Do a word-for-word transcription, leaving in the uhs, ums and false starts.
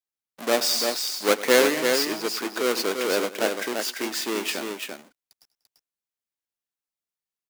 Thus, vicariance is a precursor to evocatrix speciation.